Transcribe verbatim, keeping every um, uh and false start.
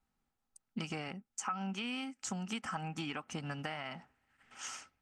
이게 장기, 중기, 단기 이렇게 있는데